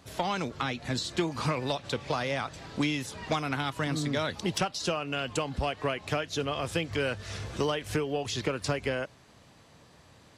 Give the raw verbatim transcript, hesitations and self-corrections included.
Final eight has still got a lot to play out with one and a half rounds mm. to go. You touched on uh, Don Pike, great coach, and I think the, the late Phil Walsh has got to take a